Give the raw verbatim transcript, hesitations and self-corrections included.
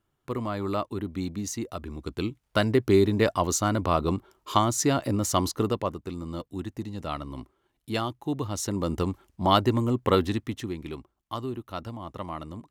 റുമായുള്ള ഒരു ബിബിസി അഭിമുഖത്തിൽ തന്റെ പേരിന്റെ അവസാനഭാഗം ഹാസ്യ എന്ന സംസ്കൃത പദത്തിൽ നിന്ന് ഉരുത്തിരിഞ്ഞതാണെന്നും യാക്കൂബ് ഹസ്സൻ ബന്ധം മാധ്യമങ്ങൾ പ്രചരിപ്പിച്ചുവെങ്കിലും അത് ഒരു കഥ മാത്രമാണെന്നും